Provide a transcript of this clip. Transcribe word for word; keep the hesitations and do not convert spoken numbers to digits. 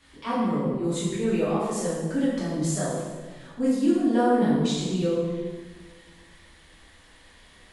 Admiral, your superior officer, could have done himself. With you alone, I wish to be your